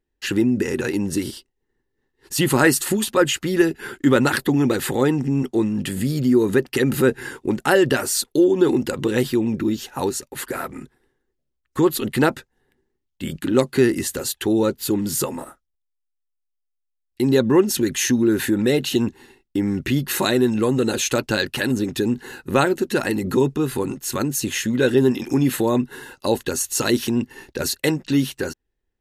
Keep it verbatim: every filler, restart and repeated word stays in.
Schwimmbäder in sich. Sie verheißt Fußballspiele, Übernachtungen bei Freunden und Videowettkämpfe und all das ohne Unterbrechung durch Hausaufgaben. Kurz und knapp, die Glocke ist das Tor zum Sommer. In der Brunswick-Schule für Mädchen im piekfeinen Londoner Stadtteil Kensington wartete eine Gruppe von zwanzig Schülerinnen in Uniform auf das Zeichen, dass endlich das